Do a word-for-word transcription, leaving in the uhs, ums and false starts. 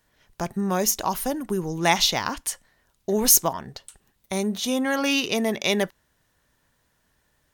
but most often we will lash out or respond, and generally in an inappropriate